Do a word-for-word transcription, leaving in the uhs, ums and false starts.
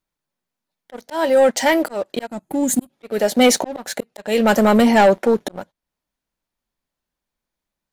Portaal Your Tango jagab kuus nippi, kuidas mees kuumaks kütta ka ilma tema meheaud puutumata.